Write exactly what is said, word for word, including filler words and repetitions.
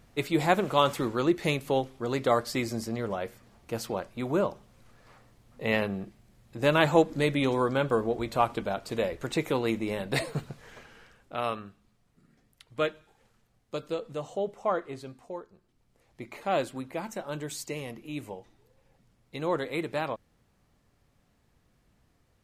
If you haven't gone through really painful, really dark seasons in your life, guess what? You will. And then I hope maybe you'll remember what we talked about today, particularly the end. um, but but the, the whole part is important because we've got to understand evil in order, A, to battle